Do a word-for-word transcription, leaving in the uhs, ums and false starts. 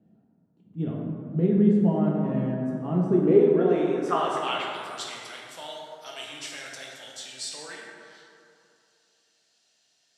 you know, made Respawn and honestly made really solid Splash with the first game, Titanfall. I'm a huge fan of Titanfall two's story.